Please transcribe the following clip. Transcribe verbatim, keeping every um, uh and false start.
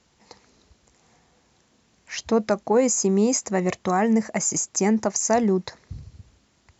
что такое семейство виртуальных ассистентов салют